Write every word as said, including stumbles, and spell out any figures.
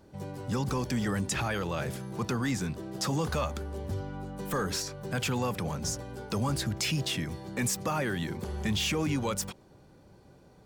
You'll go through your entire life with the reason to look up. First, at your loved ones, the ones who teach you, inspire you, and show you what's possible.